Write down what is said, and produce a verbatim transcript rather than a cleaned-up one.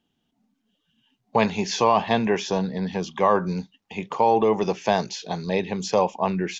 When he saw Henderson in his garden, he called over the fence and made himself understood.